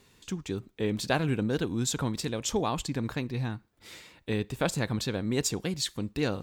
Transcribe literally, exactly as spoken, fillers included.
studiet. Øh, til dig, der lytter med derude, så kommer vi til at lave to afsnit omkring det her. Øh, det første her kommer til at være mere teoretisk funderet,